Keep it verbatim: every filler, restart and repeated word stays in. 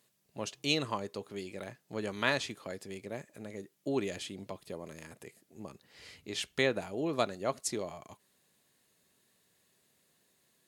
most én hajtok végre, vagy a másik hajt végre, ennek egy óriási impaktja van a játékban. És például van egy akció a